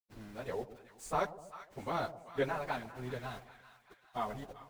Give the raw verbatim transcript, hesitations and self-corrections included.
แล้วเดี๋ยวสักผมว่าเดือนหน้าละกันวันนี้เดือนหน้าอ่าวันที่